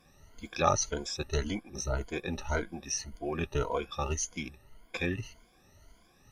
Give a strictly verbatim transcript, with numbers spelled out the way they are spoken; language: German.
Die Glasfenster der linken Seite enthalten die Symbole der Eucharistie: Kelch,